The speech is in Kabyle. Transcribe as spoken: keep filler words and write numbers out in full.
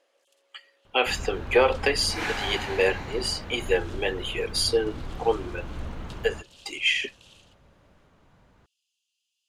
Ɣef temkerḍt-is d yitmaren-is idammen gersen ɣummen d ddic.